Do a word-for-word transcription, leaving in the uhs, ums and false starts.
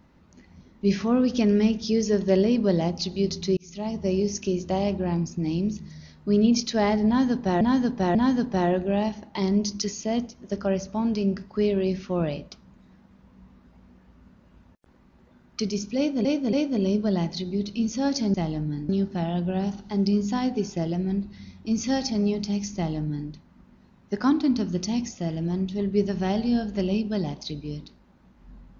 Before we can make use of the label attribute to extract the use case diagrams names, we need to add another, par another, par another paragraph and to set the corresponding query for it. To display the, the, the label attribute, insert an element, new paragraph, and inside this element, insert a new text element. The content of the text element will be the value of the label attribute.